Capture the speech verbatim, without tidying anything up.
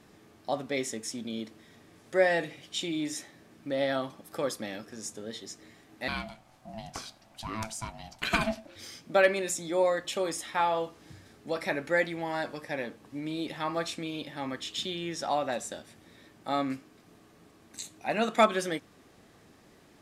all the basics you need. Bread, cheese, mayo, of course mayo, because it's delicious. And but I mean, it's your choice how, what kind of bread you want, what kind of meat, how much meat, how much cheese, all that stuff. Um, I know that probably doesn't make